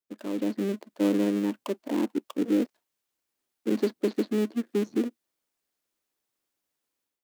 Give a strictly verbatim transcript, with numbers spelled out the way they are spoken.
acá ya se mete todo lo del narcotráfico y eso. Entonces pues es muy difícil.